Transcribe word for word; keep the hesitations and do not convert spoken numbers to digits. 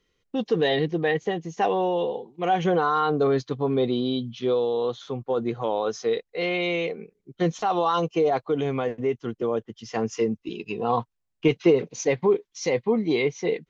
Tutto bene, tutto bene. Senti, stavo ragionando questo pomeriggio su un po' di cose e pensavo anche a quello che mi hai detto l'ultima volta che ci siamo sentiti, no? Che te sei, pu- sei pugliese,